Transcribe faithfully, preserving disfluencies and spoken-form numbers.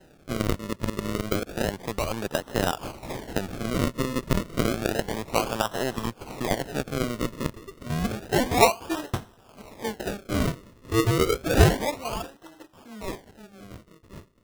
äh, zu beendet erklärt. Den Vorne nach oben.